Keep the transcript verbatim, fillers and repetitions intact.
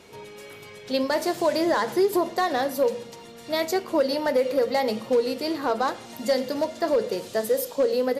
लिंबाच्या फोडी रात्री झोपताना झोपण्याच्या खोलीमध्ये ठेवल्याने खोलीतील हवा जंतुमुक्त होते, तसेच खोलीमध्ये